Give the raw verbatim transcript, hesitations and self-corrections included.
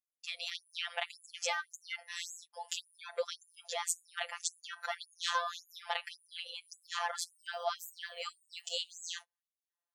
jadi yang mereka kerjakan mungkin doa jasa mereka kerjakan hal yang mereka lain harus membawa value bagi